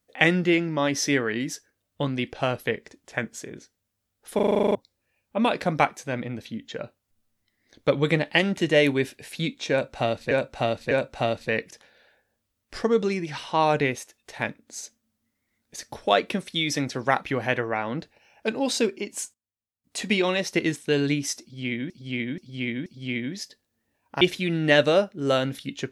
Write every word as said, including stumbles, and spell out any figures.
ending my series on the perfect tenses. For I might come back to them in the future. But we're going to end today with future perfect, perfect, perfect. Probably the hardest tense. It's quite confusing to wrap your head around. And also it's, to be honest, it is the least you, you, you, used. If you never learn future